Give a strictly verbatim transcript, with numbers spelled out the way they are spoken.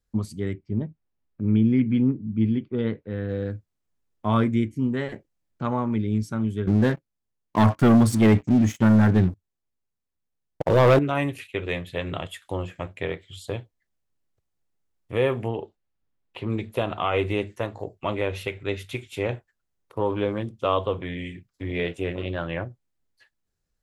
olması gerektiğini, milli bil- birlik ve e, aidiyetin de tamamıyla insan üzerinde arttırılması gerektiğini düşünenlerdenim. Valla ben de aynı fikirdeyim seninle açık konuşmak gerekirse. Ve bu kimlikten, aidiyetten kopma gerçekleştikçe problemin daha da büyü- büyüyeceğine inanıyorum.